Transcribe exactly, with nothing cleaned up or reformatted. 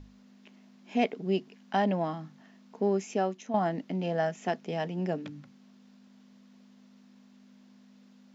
Hedwig Anuar, Koh Seow Chuan and Neila Sathyalingam.